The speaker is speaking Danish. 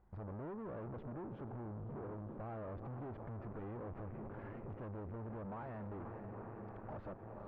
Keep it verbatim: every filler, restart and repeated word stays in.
Så det lukkede, og ikke var smidt ud, så kunne øh, bare også de her spille tilbage og få i stedet for det der majanlæg. Og så